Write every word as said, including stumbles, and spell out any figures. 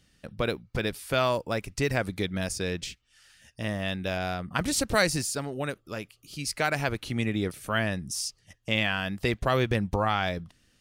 but it but it felt like it did have a good message. And um, I'm just surprised as someone one of, like he's got to have a community of friends, and they've probably been bribed